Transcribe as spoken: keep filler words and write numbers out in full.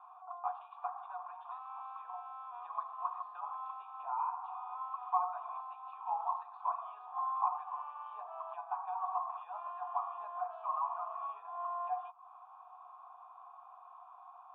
A gente está aqui na frente desse museu, tem uma exposição que dizem que é arte, que faz aí um incentivo ao homossexualismo, à pedofilia, que atacar nossas crianças e a família tradicional brasileira. E a gente